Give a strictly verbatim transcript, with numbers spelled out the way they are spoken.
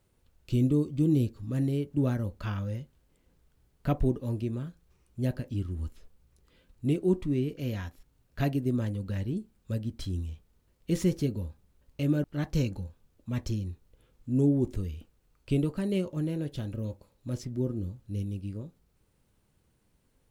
kendo jonek mane dwaro kawe kapod ongima nyaka ir ruoth. Ne otweye e yath ka gidhi manyo gari magiting'e. E sechego ema ratego matin nowuothoe, kendo kane oneno chandruok ma sibuorno ne nigigo,